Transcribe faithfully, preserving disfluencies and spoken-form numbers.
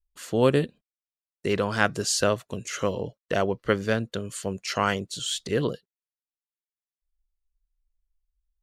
afford it, they don't have the self-control that would prevent them from trying to steal it.